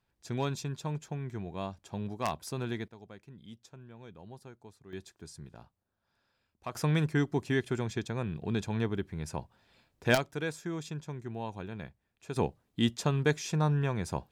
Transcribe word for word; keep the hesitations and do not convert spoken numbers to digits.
증원 신청 총 규모가 정부가 앞서 늘리겠다고 밝힌 이천 명을 넘어설 것으로 예측됐습니다. 박성민 교육부 기획조정실장은 오늘 정례브리핑에서 대학들의 수요 신청 규모와 관련해 최소 이천백오십 명에서